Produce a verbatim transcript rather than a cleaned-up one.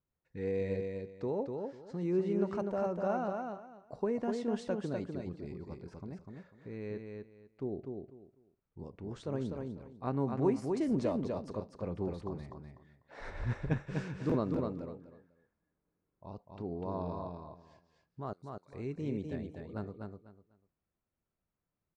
えーっと、その友人の方が声出しをしたくないということでよかったですかね。えーっと、うわ、どうしたらいいんだろう。あの、ボイスチェンジャーとか使ったらどうですかね。どうなんだろう。あとは、まあ、エーディー みたいに、なんか、